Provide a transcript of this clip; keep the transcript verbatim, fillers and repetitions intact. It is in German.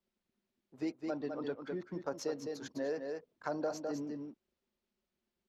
Bewegt man den unterkühlten Patienten zu schnell, kann das den